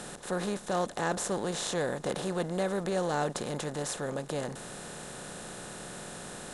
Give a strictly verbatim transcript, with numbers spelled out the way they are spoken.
for he felt absolutely sure that he would never be allowed to enter this room again.